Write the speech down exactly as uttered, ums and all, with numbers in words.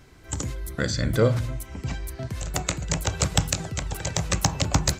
Press enter.